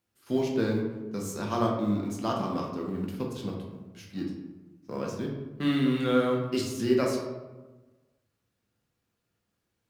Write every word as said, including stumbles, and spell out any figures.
vorstellen, dass Haaland 'n 'n Zlatan macht, der irgendwie mit vierzig noch spielt. So, weißt du? Mhm, ja, ja. Ich sehe das